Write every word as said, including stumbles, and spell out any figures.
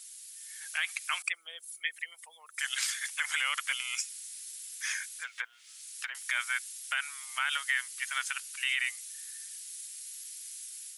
Aunque me, me deprime un poco porque el, el emulador del, del Dreamcast es tan malo que empiezan a hacer flickering.